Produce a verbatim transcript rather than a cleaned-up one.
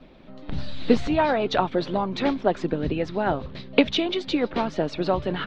The C R H offers long-term flexibility as well. If changes to your process result in